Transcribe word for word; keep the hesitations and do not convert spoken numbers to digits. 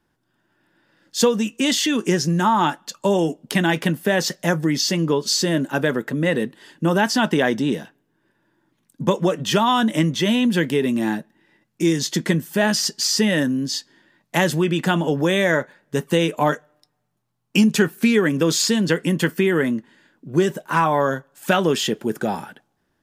So the issue is not, oh, can I confess every single sin I've ever committed? No, that's not the idea. But what John and James are getting at is to confess sins as we become aware that they are interfering, those sins are interfering with our fellowship with God.